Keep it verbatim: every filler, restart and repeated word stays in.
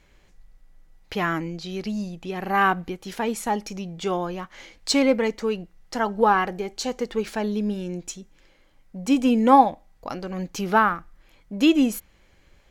Piangi, ridi, arrabbiati, fai salti di gioia, celebra i tuoi traguardi, accetta i tuoi fallimenti. Di di no quando non ti va. Di di